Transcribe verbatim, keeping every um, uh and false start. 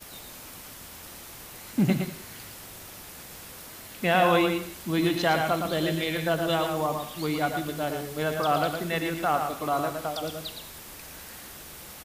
क्या वही वही जो चार साल पहले मेरे साथ हुआ वो आप वही आप ही बता रहे हो। मेरा थोड़ा अलग सिनेरियो था, आपका थोड़ा अलग था। बस